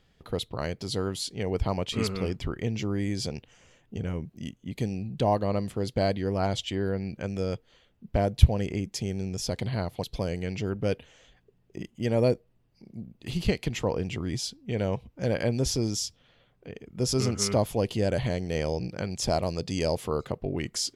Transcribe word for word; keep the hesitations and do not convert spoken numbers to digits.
Chris Bryant deserves, you know, with how much he's mm-hmm. played through injuries, and, you know, y- you can dog on him for his bad year last year and, and the bad twenty eighteen in the second half was playing injured, but you know that he can't control injuries, you know, and, and this is, this isn't mm-hmm. stuff like he had a hangnail and, and sat on the D L for a couple weeks.